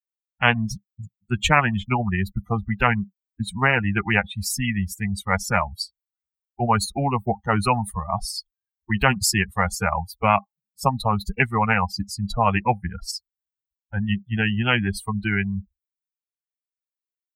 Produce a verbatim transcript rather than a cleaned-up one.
And the challenge normally is because we don't, it's rarely that we actually see these things for ourselves. Almost all of what goes on for us, we don't see it for ourselves, but sometimes to everyone else it's entirely obvious. And you, you know, you know this from doing